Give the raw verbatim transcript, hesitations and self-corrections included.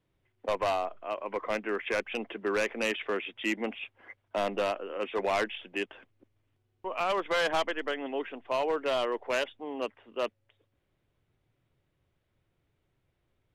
of a of a county reception to be recognised for his achievements and uh, his awards to date. Well, I was very happy to bring the motion forward, uh, requesting that that